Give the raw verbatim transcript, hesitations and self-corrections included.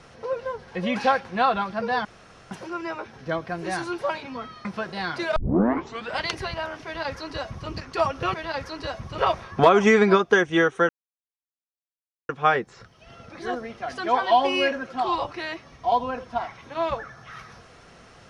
If you touch, no, don't come down. Don't come down. Don't come down. This isn't funny anymore. One foot down. Dude, I didn't tell you that I'm afraid of heights. Don't do it. Don't do it. Don't, don't, don't, don't, don't, don't. Why would you even go up there if you're afraid of heights? Because you're a retard. Go all the way to the top. Cool, okay. All the way to the top. No.